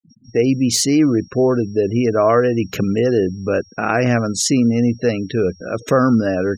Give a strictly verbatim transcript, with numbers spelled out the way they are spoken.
the A B C reported that he had already committed, but I haven't seen anything to affirm that or